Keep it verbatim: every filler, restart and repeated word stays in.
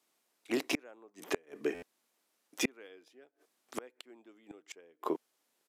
Il tiranno di Tebe. Tiresia, vecchio indovino cieco,